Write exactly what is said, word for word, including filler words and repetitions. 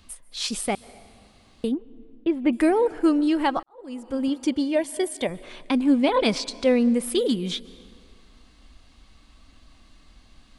She said, "Is the girl whom you have always believed to be your sister and who vanished during the siege."